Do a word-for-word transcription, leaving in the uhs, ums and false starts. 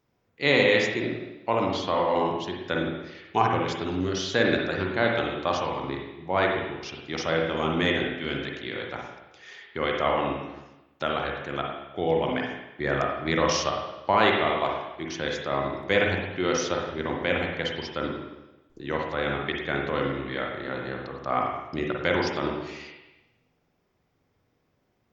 E-Estin olemassaolo on sitten mahdollistanut myös sen, että ihan käytännön tasolla niin vaikutukset, jos ajatellaan meidän työntekijöitä, joita on tällä hetkellä kolme vielä Virossa paikalla. Yksi heistä on perhetyössä, Viron perhekeskusten johtajana pitkään toiminut ja, ja, ja tota, niitä perustanut.